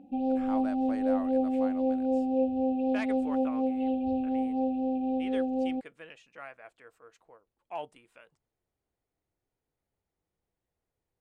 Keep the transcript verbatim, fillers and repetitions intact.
how that played out in the final minutes. Back and forth all game. I mean, neither team could finish a drive after first quarter. All defense.